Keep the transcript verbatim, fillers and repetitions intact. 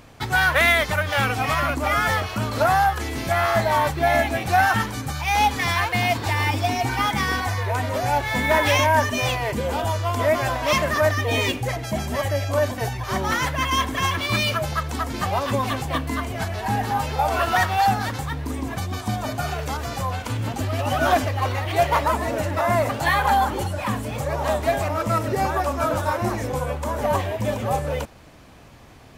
¡Eh, Carolina! La vida la tiene ya en la meta y el ganar. Ya llegaste, ya llegaste. Llegale, no te sueltes. No te sueltes, hijo. Vamos. Vamos, vamos. Claro.